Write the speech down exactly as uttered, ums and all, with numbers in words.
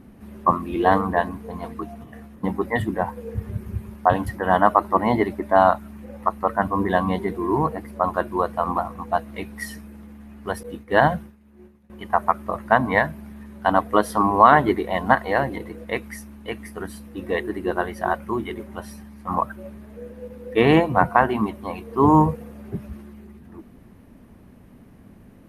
pembilang dan penyebutnya. Penyebutnya sudah paling sederhana faktornya, jadi kita faktorkan pembilangnya aja dulu. X pangkat dua tambah empat X plus tiga. Kita faktorkan ya. Karena plus semua jadi enak ya. Jadi X, X terus tiga itu tiga kali satu jadi plus semua. Oke, maka limitnya itu